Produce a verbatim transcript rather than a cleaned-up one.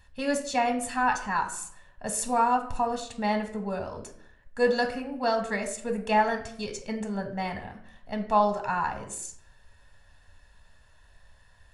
He was James Harthouse, a suave, polished man of the world, good-looking, well-dressed, with a gallant yet indolent manner, and bold eyes.